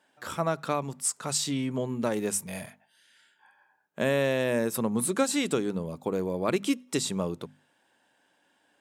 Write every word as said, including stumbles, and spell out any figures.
なかなか難しい問題ですね。えー、その難しいというのは、これは割り切ってしまうと